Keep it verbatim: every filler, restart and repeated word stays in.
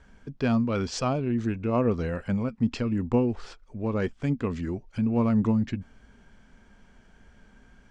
Sit down by the side of your daughter there and let me tell you both what I think of you and what I'm going to do.